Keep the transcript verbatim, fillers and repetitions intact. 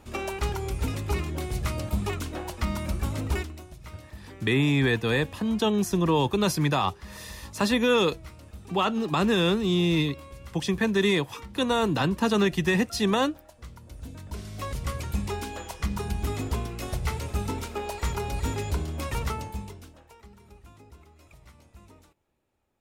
메이웨더의 판정승으로 끝났습니다. 사실 그 많은 이 복싱 팬들이 화끈한 난타전을 기대했지만